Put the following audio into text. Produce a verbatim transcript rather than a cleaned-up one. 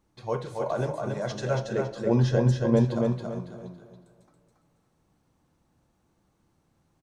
heute vor allem von Herstellern elektronischer Instrumente.